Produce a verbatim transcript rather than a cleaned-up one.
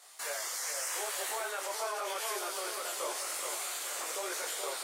Вот буквально попала машина только что. Только что.